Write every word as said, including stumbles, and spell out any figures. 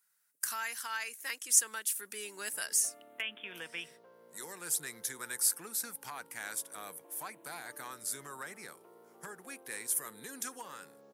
Kai Hai, thank you so much for being with us. Thank you, Libby. You're listening to an exclusive podcast of Fight Back on Zoomer Radio. Heard weekdays from noon to one.